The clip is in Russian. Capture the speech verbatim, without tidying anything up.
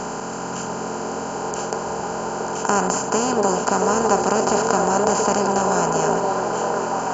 Unstable команда против команды соревнования.